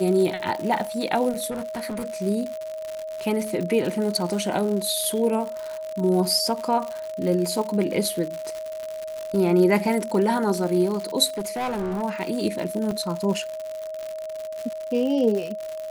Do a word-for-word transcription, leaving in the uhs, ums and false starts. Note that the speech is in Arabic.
يعني لا في اول صورة اتاخدت ليه كانت في ابريل ألفين وتسعتاشر، اول صورة موثقة للثقب الاسود. يعني ده كانت كلها نظريات، اثبت فعلا ان هو حقيقي في ألفين وتسعتاشر. اوكي